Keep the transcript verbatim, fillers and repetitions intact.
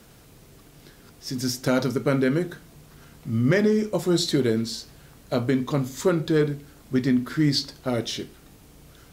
Since the start of the pandemic, many of our students have been confronted with increased hardship.